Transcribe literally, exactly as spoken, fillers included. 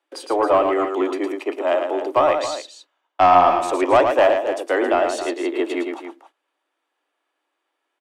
stored on your Bluetooth compatible device. Um, so we like that. That's very nice. It, it gives you